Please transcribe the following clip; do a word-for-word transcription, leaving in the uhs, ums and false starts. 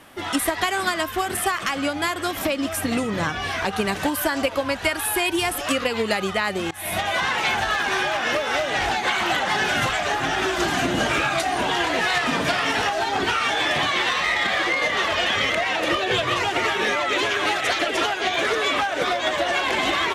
Y sacaron a la fuerza a Leonardo Félix Luna, a quien acusan de cometer serias irregularidades.